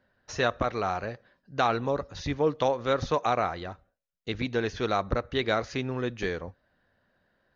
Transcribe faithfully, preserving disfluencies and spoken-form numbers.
Se a parlare, Dalmor si voltò verso Araya e vide le sue labbra piegarsi in un leggero.